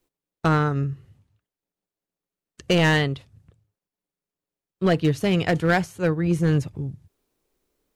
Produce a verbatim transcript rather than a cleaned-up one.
Um, and like you're saying, address the reasons